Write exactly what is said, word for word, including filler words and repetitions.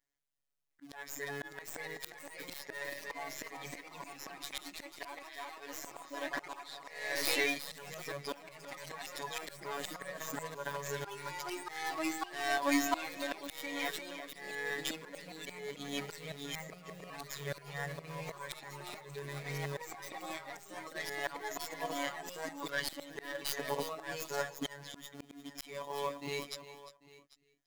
Derslerimde mesele etmezsek işte sevgileri gibi insan çıkışlı çeker böyle sabahlara kadar şey yazıyordum çalışıyordum sınavlara hazırlanmak için o yüzden o yüzden böyle o şeyi çok iyi iyi hissettiğimi hatırlıyorum yani o başlangıçları dönemini vesaire ama işte bu işte bu yani sonuçta bitiyor o